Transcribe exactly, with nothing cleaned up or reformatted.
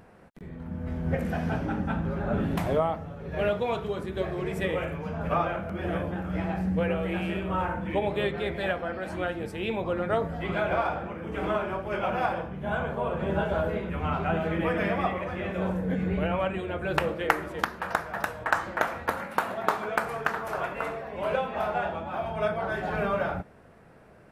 Ahí va. Bueno, ¿cómo estuvo ese toque, Ulises? Bueno, ¿y cómo qué, qué espera para el próximo año? ¿Seguimos con los rock? Sí, claro, porque mucho más no puede parar. Cada vez mejor, bueno, vamos arriba, un aplauso a ustedes, Ulises. Vamos por la cuarta edición ahora.